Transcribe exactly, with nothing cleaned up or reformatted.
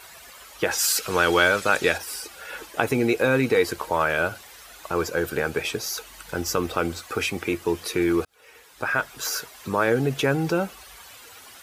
Yes, am I aware of that? Yes. I think in the early days of choir, I was overly ambitious and sometimes pushing people to perhaps my own agenda.